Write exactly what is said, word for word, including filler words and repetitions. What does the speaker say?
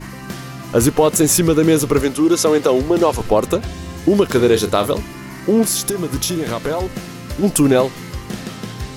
As hipóteses em cima da mesa para aventura são então uma nova porta, uma cadeira ajeitável, um sistema de descida em rapel, um túnel